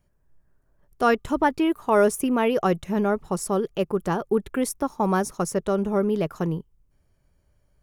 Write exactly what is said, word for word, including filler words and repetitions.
তথ্যপাতিৰ খৰচি মাৰি অধ্যয়নৰ ফচল একোটা উৎকৃষ্ট সমাজ সচেতনধৰ্মী লেখনি